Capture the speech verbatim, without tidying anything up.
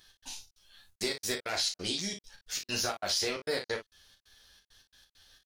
des de Brasilill fins a la Selva de Ter.